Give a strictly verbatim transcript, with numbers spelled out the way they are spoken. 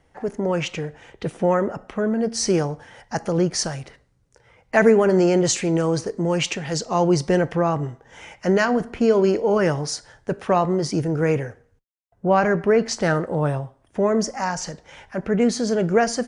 with moisture to form a permanent seal at the leak site. Everyone in the industry knows that moisture has always been a problem, and now with P O E oils, the problem is even greater. Water breaks down oil, forms acid, and produces an aggressive